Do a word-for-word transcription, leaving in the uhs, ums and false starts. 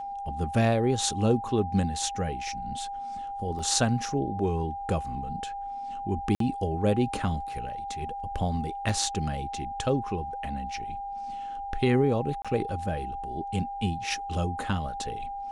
of the various local administrations for the central world government would be already calculated upon the estimated total of energy periodically available in each locality,